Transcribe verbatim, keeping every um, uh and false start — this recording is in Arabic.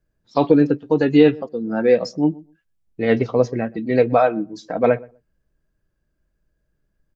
الخطوه اللي انت بتاخدها دي هي الخطوه الذهبيه اصلا، اللي هي دي خلاص اللي هتبني لك بقى مستقبلك.